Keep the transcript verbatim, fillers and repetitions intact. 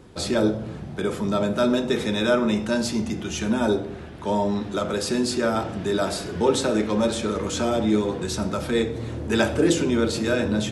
Pero fundamentalmente generar una instancia institucional con la presencia de las bolsas de comercio de Rosario, de Santa Fe, de las tres universidades nacionales.